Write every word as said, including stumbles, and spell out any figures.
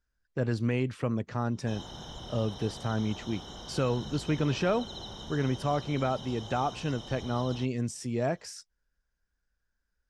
that is made from the content of this time each week. So this week on the show, we're going to be talking about the adoption of technology in C X.